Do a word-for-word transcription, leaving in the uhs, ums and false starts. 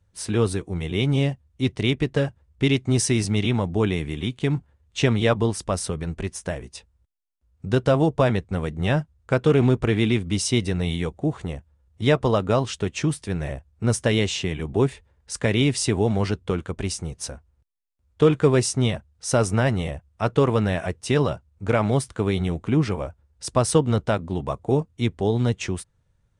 слезы умиления и трепета перед несоизмеримо более великим, чем я был способен представить. До того памятного дня, который мы провели в беседе на ее кухне, я полагал, что чувственная, настоящая любовь, скорее всего, может только присниться. Только во сне сознание, оторванное от тела, громоздкого и неуклюжего, способно так глубоко и полно чувствовать.